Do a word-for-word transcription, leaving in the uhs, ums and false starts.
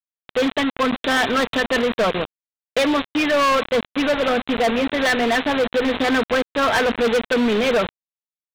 atentan contra nuestro territorio. Hemos sido testigos de los hostigamientos y la amenaza de quienes se han opuesto a los proyectos mineros.